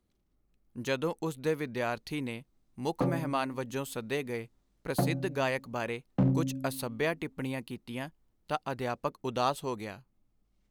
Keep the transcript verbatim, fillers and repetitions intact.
ਜਦੋਂ ਉਸ ਦੇ ਵਿਦਿਆਰਥੀ ਨੇ ਮੁੱਖ ਮਹਿਮਾਨ ਵਜੋਂ ਸੱਦੇ ਗਏ ਪ੍ਰਸਿੱਧ ਗਾਇਕ ਬਾਰੇ ਕੁੱਝ ਅਸੱਭਿਆ ਟਿੱਪਣੀਆਂ ਕੀਤੀਆਂ ਤਾਂ ਅਧਿਆਪਕ ਉਦਾਸ ਹੋ ਗਿਆ।